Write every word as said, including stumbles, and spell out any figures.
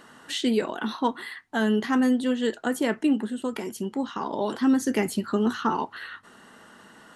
室友，然后嗯，他们就是，而且并不是说感情不好哦，他们是感情很好。